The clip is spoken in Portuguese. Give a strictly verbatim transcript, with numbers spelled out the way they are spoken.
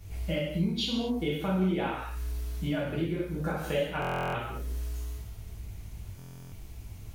É íntimo e familiar, e abriga no café a água.